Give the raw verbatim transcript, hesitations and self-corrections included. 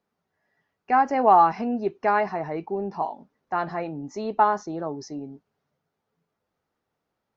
家姐話興業街係喺觀塘，但係唔知巴士路線